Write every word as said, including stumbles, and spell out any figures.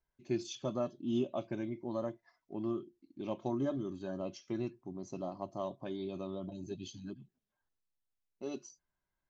testçi kadar iyi akademik olarak onu raporlayamıyoruz yani açık ve net bu mesela hata payı ya da ve benzeri şeyleri. Evet.